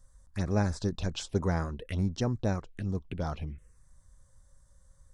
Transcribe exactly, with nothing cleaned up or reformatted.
At last it touched the ground, and he jumped out and looked about him.